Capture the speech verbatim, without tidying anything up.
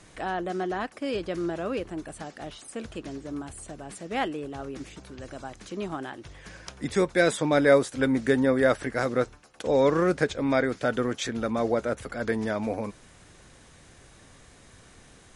ለመላክ የጀመረው የተንቀሳቃሽ ስልክ የገንዘብ ማሰባሰቢያ ሌላው የምሽቱ ዘገባችን ይሆናል። ኢትዮጵያ ሶማሊያ ውስጥ ለሚገኘው የአፍሪካ ህብረት ጦር ተጨማሪ ወታደሮችን ለማዋጣት ፈቃደኛ መሆኑ